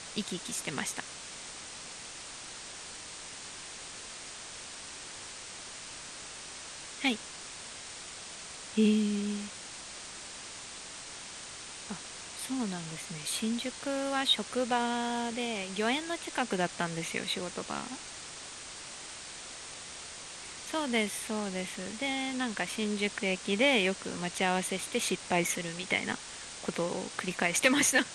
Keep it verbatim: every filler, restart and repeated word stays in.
生き生きしてました。はい。へえ。あ、そうなんですね。新宿は職場で御苑の近くだったんですよ、仕事場。そうですそうです。でなんか新宿駅でよく待ち合わせして失敗するみたいなことを繰り返してました。